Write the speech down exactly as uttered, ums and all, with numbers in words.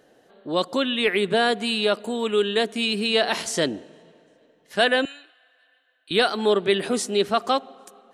وقل لعبادي يقولوا التي هي أحسن، فلم يأمر بالحسن فقط